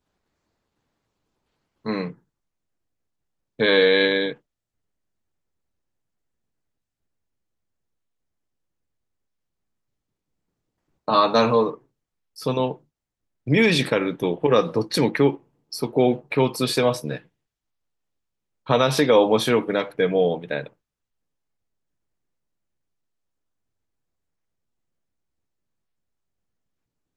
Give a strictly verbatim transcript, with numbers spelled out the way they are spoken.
うん。へえ。ああ、なるほど。その、ミュージカルとホラーどっちもきょ、そこを共通してますね。話が面白くなくても、みたいな。